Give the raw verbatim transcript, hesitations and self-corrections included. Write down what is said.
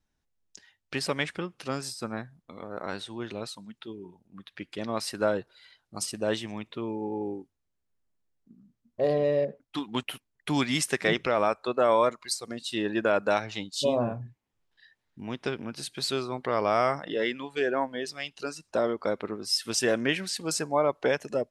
Principalmente pelo trânsito, né? A- As ruas lá são muito, muito pequenas, uma cidade, uma cidade muito, É, tu- muito turista que ir pra lá toda hora, principalmente ali da, da Argentina. ó, Muita, muitas pessoas vão pra lá e aí no verão mesmo é intransitável, cara, para você. Se você, mesmo se você mora perto da